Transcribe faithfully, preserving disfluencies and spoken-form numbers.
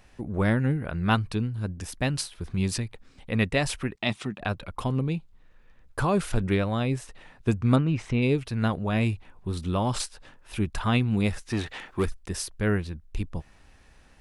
Werner and Manton had dispensed with music in a desperate effort at economy. Kauf had realised that money saved in that way was lost through time wasted with dispirited people.